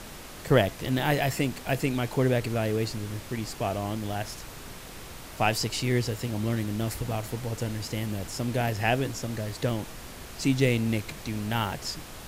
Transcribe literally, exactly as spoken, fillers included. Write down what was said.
Correct. And I, I think I think my quarterback evaluations have been pretty spot on the last five, six years. I think I'm learning enough about football to understand that some guys have it and some guys don't. C J and Nick do not.